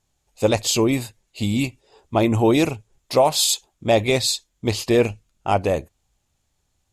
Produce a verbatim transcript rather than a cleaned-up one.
Ddyletswydd, hi, mae'n hwyr, dros, megis, milltir, adeg.